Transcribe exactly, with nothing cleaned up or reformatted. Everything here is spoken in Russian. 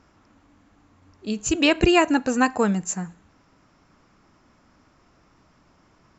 и тебе приятно познакомиться